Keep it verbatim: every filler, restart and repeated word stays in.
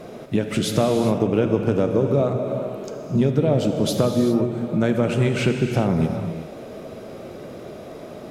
Jak przystało na dobrego pedagoga, nie od razu postawił najważniejsze pytanie.